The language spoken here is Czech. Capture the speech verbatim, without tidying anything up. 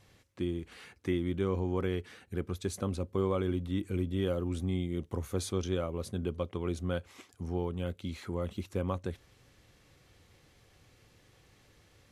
ty, ty videohovory, kde prostě se tam zapojovali lidi, lidi a různí profesoři a vlastně debatovali jsme o nějakých, o nějakých tématech.